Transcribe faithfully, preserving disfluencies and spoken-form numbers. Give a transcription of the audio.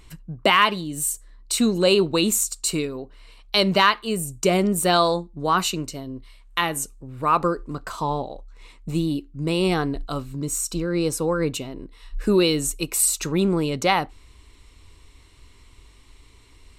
baddies to lay waste to. And that is Denzel Washington as Robert McCall, the man of mysterious origin who is extremely adept.